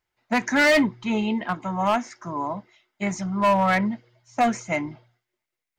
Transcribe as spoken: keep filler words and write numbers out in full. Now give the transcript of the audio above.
The current dean of the law school is Lorne Sossin.